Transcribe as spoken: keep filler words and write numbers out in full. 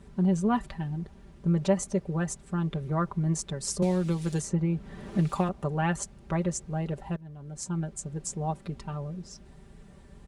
On his left hand, the majestic west front of York Minster soared over the city and caught the last brightest light of heaven on the summits of its lofty towers.